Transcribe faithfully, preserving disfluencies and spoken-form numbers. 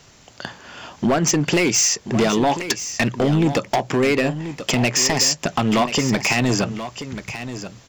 Once in place, they are locked and only the operator can access the unlocking mechanism.